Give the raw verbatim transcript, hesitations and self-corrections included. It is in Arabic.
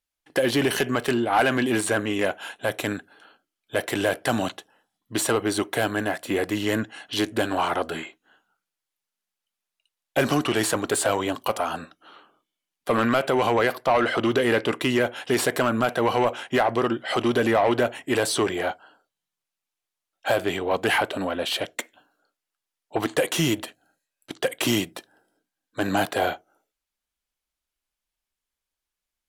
تأجيل خدمة العلم الإلزامية، لكن لكن لا تمت بسبب زكام اعتيادي جدا وعرضي. الموت ليس متساويا قطعا، فمن مات وهو يقطع الحدود إلى تركيا ليس كمن مات وهو يعبر الحدود ليعود إلى سوريا. هذه واضحة ولا شك. وبالتأكيد بالتأكيد من مات